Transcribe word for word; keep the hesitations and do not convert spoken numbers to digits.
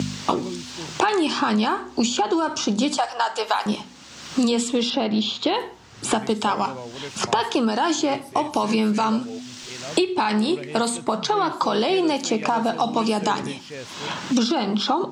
Pani Hania usiadła przy dzieciach na dywanie. Nie słyszeliście? Zapytała. W takim razie opowiem wam. I pani rozpoczęła kolejne ciekawe opowiadanie. Brzęczą